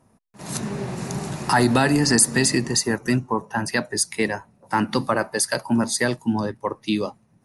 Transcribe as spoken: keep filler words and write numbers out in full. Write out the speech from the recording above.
Hay varias especies de cierta importancia pesquera, tanto para pesca comercial como deportiva.